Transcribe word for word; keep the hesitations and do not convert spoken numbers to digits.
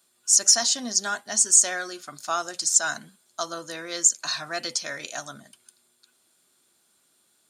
Succession is not necessarily from father to son, although there is a hereditary element.